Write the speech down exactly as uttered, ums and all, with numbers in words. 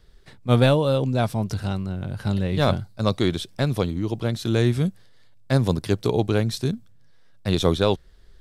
Maar wel uh, om daarvan te gaan, uh, gaan leven. Ja, en dan kun je dus en van je huuropbrengsten leven en van de crypto-opbrengsten. En je zou zelf